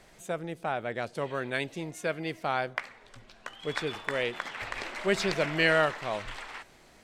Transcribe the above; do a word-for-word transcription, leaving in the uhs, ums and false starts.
seventy-five. I got sober in nineteen seventy-five, which is great, which is a miracle.